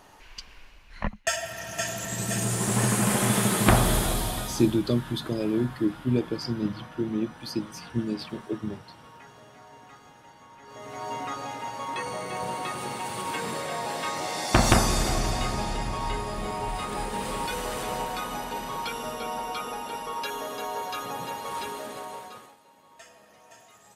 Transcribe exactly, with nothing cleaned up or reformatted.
C'est d'autant plus scandaleux que plus la personne est diplômée, plus cette discrimination augmente.